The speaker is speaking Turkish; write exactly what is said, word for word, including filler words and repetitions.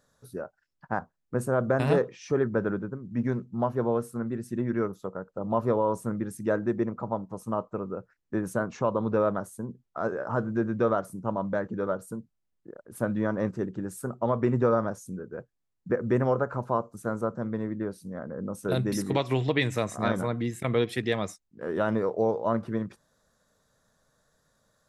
ya. Ha, mesela ben de Aha. şöyle bir bedel ödedim. Bir gün mafya babasının birisiyle yürüyoruz sokakta. Mafya babasının birisi geldi benim kafamı tasını attırdı. Dedi sen şu adamı dövemezsin. Hadi hadi dedi döversin, tamam belki döversin. Sen dünyanın en tehlikelisisin ama beni dövemezsin dedi. Be- benim orada kafa attı. Sen zaten beni biliyorsun yani. Nasıl Sen deli bir... psikopat ruhlu bir insansın yani. Aynen. Sana bir insan böyle bir şey diyemez. Yani o anki benim